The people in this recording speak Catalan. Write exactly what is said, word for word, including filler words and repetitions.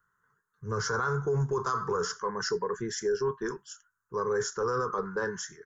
No seran computables com a superfícies útils la resta de dependències.